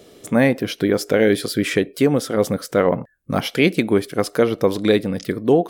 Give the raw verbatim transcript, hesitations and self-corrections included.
Знаете, что я стараюсь освещать темы с разных сторон. Наш третий гость расскажет о взгляде на техдолг